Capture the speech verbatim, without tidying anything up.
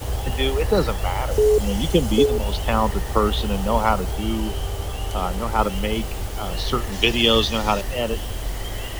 to do, it doesn't matter. You know, you can be the most talented person and know how to do, uh, know how to make uh, certain videos, know how to edit.